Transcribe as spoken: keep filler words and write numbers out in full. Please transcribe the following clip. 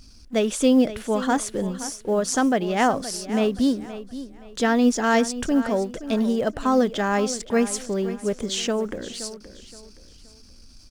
They sing it for husbands or somebody else, maybe. Johnny's eyes twinkled and he apologized gracefully with his shoulders.